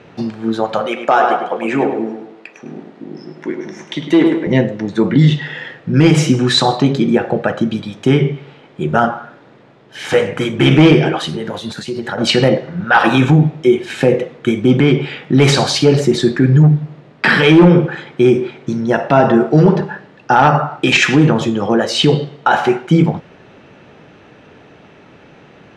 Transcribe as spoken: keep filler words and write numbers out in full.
vous ne vous entendez pas dès le premier jour, vous, vous, vous pouvez vous quitter, rien ne vous oblige. Mais si vous sentez qu'il y a compatibilité, eh ben, faites des bébés. Alors si vous êtes dans une société traditionnelle, mariez-vous et faites des bébés. L'essentiel, c'est ce que nous créons. Et il n'y a pas de honte à échouer dans une relation affective.